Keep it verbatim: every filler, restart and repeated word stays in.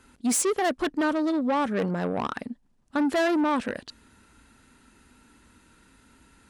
You see that I put not a little water in my wine. I'm very moderate."